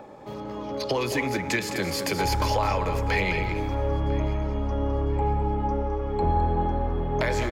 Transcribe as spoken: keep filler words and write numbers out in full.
Closing the distance to this cloud of pain.